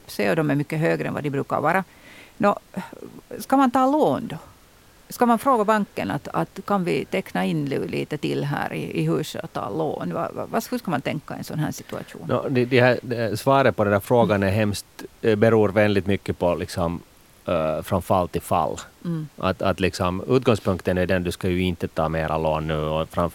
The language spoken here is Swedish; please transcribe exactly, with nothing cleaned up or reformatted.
sig och de är mycket högre än vad de brukar vara. Nå, ska man ta lån då? Ska man fråga banken att, att kan vi teckna in lite till här i, i huset och ta lån? Va, va, hur ska man tänka i en sån här situation? No, det, det här, det, svaret på den där frågan är hemskt, beror väldigt mycket på liksom, uh, från fall till fall. Mm. Att, att liksom, utgångspunkten är den, du ska ju inte ta mera lån nu och fram,